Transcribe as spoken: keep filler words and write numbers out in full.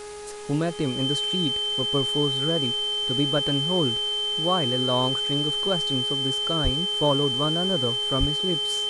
who met him in the street were perforce ready to be buttonholed, while a long string of questions of this kind followed one another from his lips.